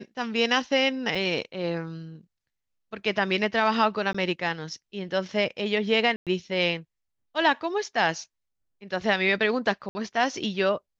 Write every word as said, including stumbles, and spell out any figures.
también hacen, eh, em, porque también he trabajado con americanos y entonces ellos llegan y dicen, hola, ¿cómo estás? Entonces a mí me preguntas cómo estás y yo